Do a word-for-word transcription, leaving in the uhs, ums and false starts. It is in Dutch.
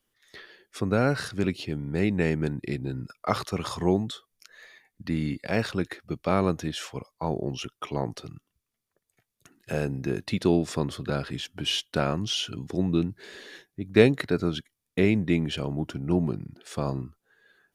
Vandaag wil ik je meenemen in een achtergrond die eigenlijk bepalend is voor al onze klanten. En de titel van vandaag is Bestaanswonden. Ik denk dat als ik één ding zou moeten noemen van